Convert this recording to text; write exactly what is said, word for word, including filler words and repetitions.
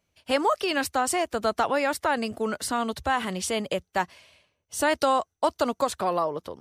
Hei, mua kiinnostaa se, että tota, voi jostain niin kun saanut päähäni sen, että sä et ole ottanut koskaan laulutuntia.